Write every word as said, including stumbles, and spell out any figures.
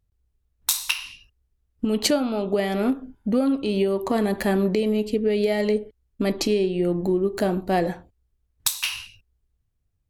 Mucomo gweno dwong i yo kona ka Mdini ki bene yali ma tye i yo gulu Kampala.